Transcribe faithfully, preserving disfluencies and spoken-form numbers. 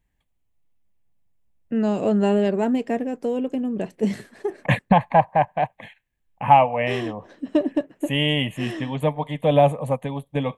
No, onda, de verdad me carga todo lo que nombraste. Ah, bueno. Sí, sí, te gusta un poquito las, o sea, te gusta de lo